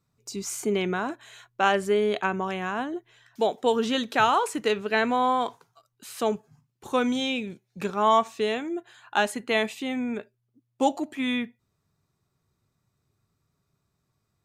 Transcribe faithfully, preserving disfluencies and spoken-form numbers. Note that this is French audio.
du cinéma basé à Montréal. Bon, pour Gilles Carle, c'était vraiment son premier grand film. Euh, c'était un film beaucoup plus